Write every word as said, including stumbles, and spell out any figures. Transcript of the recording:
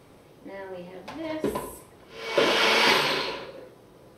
Now we have this.